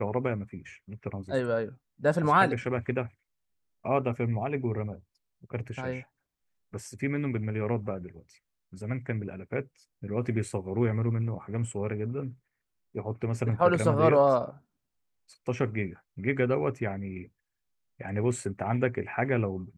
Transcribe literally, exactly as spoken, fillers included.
كهرباء مفيش نوت ترانزستور. ايوه ايوه، ده في بس حاجه المعالج. شبه كده. اه ده في المعالج والرامات وكارت ايوه. الشاشه. بس في منهم بالمليارات بقى دلوقتي. زمان كان بالالافات، دلوقتي بيصغروه يعملوا منه احجام صغيره جدا. يحط مثلا في بيحاولوا الرامه يصغروا ديت اه. ستاشر جيجا. جيجا دوت يعني. يعني بص انت عندك الحاجه لو